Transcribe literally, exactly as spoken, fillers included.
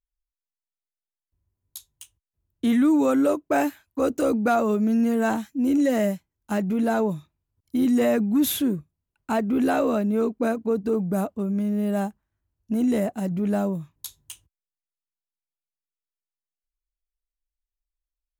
Ìlú wo ló pẹ́ kó tó gba òmìnira nílẹ̀ Adúláwọ̀? Ilẹ̀ Gúúsù Adúláwọ̀ ni ó pẹ́ kó tó gba òmìnira nílẹ̀ Adúláwọ̀.